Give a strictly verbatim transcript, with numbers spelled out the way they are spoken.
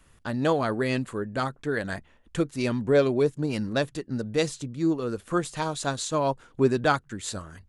I know I ran for a doctor, and I took the umbrella with me and left it in the vestibule of the first house I saw with a doctor sign.